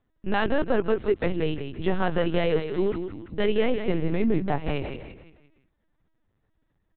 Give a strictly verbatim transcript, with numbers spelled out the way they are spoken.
ناگا پروت سے پہلے جہاں دریائے سور دریائے سندھ میں ملتا ہے۔